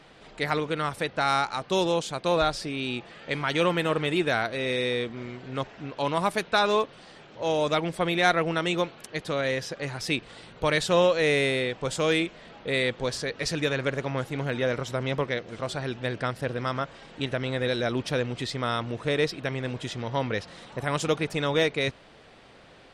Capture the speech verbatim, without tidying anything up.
que es algo que nos afecta a todos, a todas, y en mayor o menor medida eh, nos, o nos ha afectado o de algún familiar, algún amigo. Esto es, es así. Por eso, eh, pues hoy eh, pues es el Día del Verde, como decimos, el Día del Rosa también, porque el rosa es el del cáncer de mama y también es de la lucha de muchísimas mujeres y también de muchísimos hombres. Está con nosotros Cristina Huguet, que es